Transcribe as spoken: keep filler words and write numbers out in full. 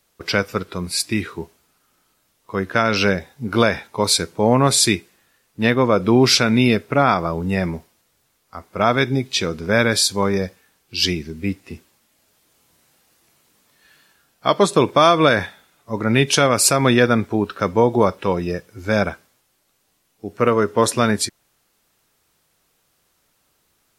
u četvrtom stihu, koji kaže: gle, ko se ponosi, njegova duša nije prava u njemu, a pravednik će od vere svoje živ biti. Apostol Pavle ograničava samo jedan put ka Bogu, a to je vera. U prvoj poslanici